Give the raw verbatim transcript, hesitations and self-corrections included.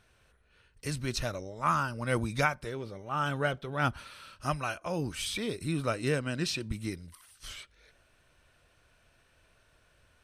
This bitch had a line whenever we got there. It was a line wrapped around. I'm like, oh, shit. He was like, yeah, man, this shit be getting